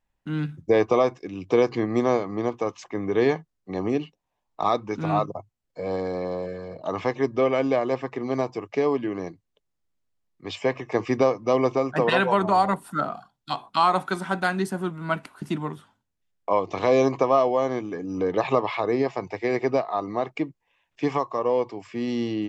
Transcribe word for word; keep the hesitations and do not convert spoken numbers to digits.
امم. زي طلعت اللي طلعت من مينا مينا بتاعت اسكندرية، جميل. عدت على، امم. آه أنا فاكر الدولة قال لي عليها، فاكر منها تركيا واليونان. مش فاكر كان في دو- دولة تالتة انت عارف ورابعة برضو ما. اعرف اعرف كذا حد عندي يسافر بالمركب كتير برضو. اه تخيل انت بقى، اولا ال- الرحلة بحرية، فانت كده كده على المركب، في فقرات وفي